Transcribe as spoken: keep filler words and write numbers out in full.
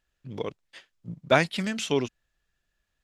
Bu arada. Ben kimim sorusu